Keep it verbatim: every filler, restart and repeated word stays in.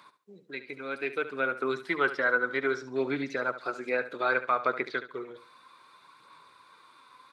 लेकिन वो देखो तुम्हारा दोस्त ही बचा रहा था, फिर उस वो भी बेचारा फँस गया तुम्हारे पापा के चक्कर में।